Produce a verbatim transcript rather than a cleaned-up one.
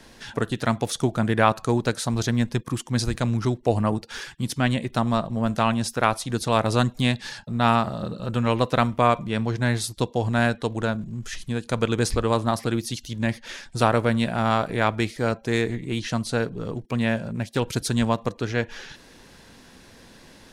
protitrumpovskou kandidátkou, tak samozřejmě ty průzkumy se teďka můžou pohnout. Nicméně i tam momentálně ztrácí docela razantně na Donalda Trumpa. Je možné, že se to pohne, to bude všichni teďka bedlivě sledovat v následujících týdnech. Zároveň já bych ty její šance úplně nechtěl přeceňovat, protože